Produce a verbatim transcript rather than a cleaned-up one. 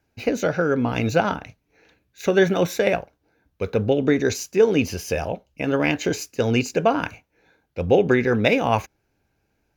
his or her mind's eye. So there's no sale. But the bull breeder still needs to sell, and the rancher still needs to buy. The bull breeder may offer